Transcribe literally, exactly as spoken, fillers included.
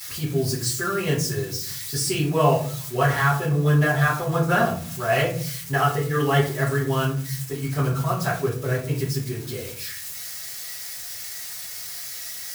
people's experiences to see, well, what happened when that happened with them, right? Not that you're like everyone that you come in contact with, but I think it's a good gauge.